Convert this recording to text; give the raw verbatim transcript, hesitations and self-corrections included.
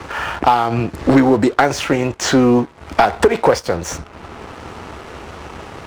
um, we will be answering two, uh, three questions.